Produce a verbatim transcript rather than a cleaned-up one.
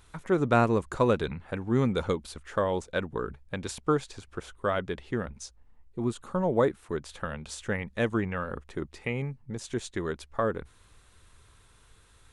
After the Battle of Culloden had ruined the hopes of Charles Edward and dispersed his proscribed adherents, it was Colonel Whitefoot's turn to strain every nerve to obtain Mister Stuart's pardon.